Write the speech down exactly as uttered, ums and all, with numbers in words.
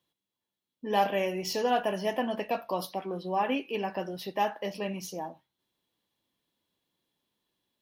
La reedició de la targeta no té cap cost per l'usuari i la caducitat és la inicial.